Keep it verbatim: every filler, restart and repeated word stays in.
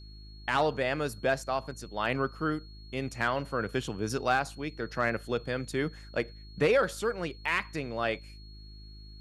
Alabama's best offensive line recruit in town for an official visit last week. They're trying to flip him too. Like, they are certainly acting like